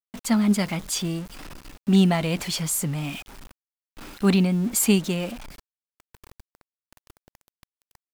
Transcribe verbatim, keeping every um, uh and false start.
정한 자같이 미말에 두셨음에 우리는 세계